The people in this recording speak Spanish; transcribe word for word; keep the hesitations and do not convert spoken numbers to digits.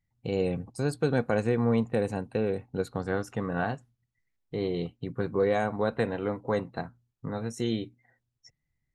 Eh, entonces, pues me parece muy interesante los consejos que me das, eh, y pues voy a, voy a tenerlo en cuenta. No sé si